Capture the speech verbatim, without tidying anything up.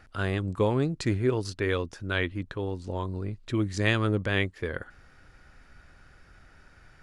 I am going to Hillsdale tonight, he told Longley, to examine the bank there.